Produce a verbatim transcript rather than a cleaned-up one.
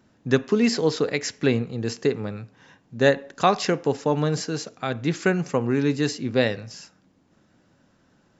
The police also explained in the statement that cultural performances are different from religious events.